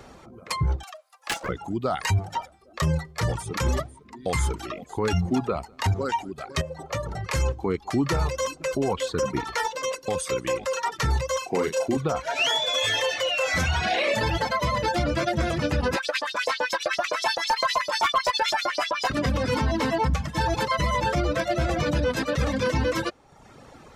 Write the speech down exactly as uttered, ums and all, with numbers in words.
Ko je kuda? O Srbiji, o Srbiji. Ko je kuda? Ko je kuda? Ko je kuda? O Srbiji, o Srbiji. Ko je kuda?